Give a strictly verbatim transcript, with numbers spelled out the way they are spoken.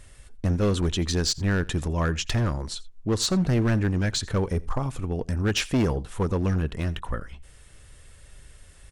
and those which exist nearer to the large towns, will someday render New Mexico a profitable and rich field for the learned antiquary.